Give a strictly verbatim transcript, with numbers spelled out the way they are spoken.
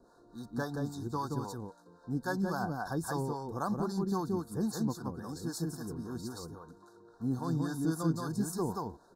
いっかいに柔道場、にかいには体操、トランポリン競技全種目の練習設備を有しており、日本有数の充実度を